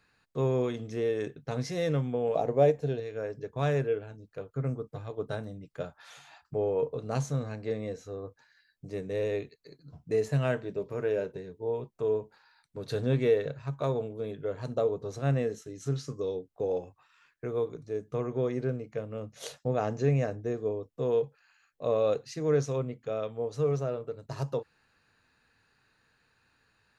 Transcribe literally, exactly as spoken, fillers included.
또 이제 당시에는 뭐 아르바이트를 해가 이제 과외를 하니까 그런 것도 하고 다니니까 뭐 낯선 환경에서 이제 내 내 생활비도 벌어야 되고 또 뭐 저녁에 학과 공부를 한다고 도서관에서 있을 수도 없고 그리고 이제 돌고 이러니까는 뭔가 안정이 안 되고 또 어 시골에서 오니까 뭐 서울 사람들은 다